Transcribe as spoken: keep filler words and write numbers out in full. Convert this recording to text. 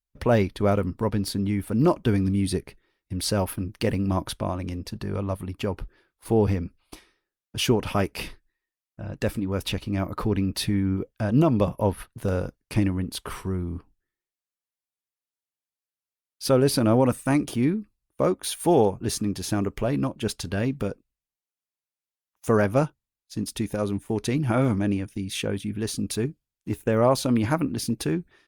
play to Adam Robinson Yu for not doing the music himself and getting Mark Sparling in to do a lovely job for him. A short hike, uh, definitely worth checking out, according to a number of the Cane and Rinse crew. So listen, I want to thank you, folks, for listening to Sound of Play, not just today, but forever, since two thousand fourteen, however many of these shows you've listened to. If there are some you haven't listened to,